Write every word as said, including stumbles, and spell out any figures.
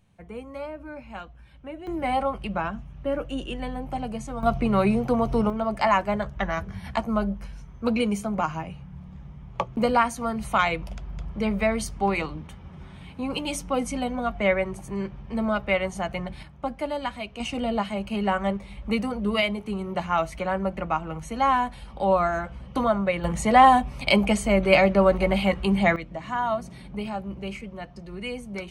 They never help. Maybe merong iba, pero iilan lang talaga sa mga Pinoy yung tumutulong na mag-alaga ng anak at mag maglinis ng bahay. The last one, five. They're very spoiled. Yung ini-spoiled sila ng mga parents, ng mga parents natin na pagka lalaki, kesyo lalaki, kailangan, they don't do anything in the house. Kailangan magtrabaho lang sila, or tumambay lang sila, and kasi they are the one gonna inherit the house, they have, they should not to do this, they